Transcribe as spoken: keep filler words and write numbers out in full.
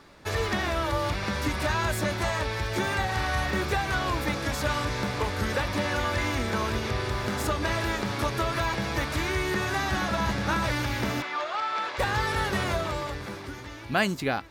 毎日が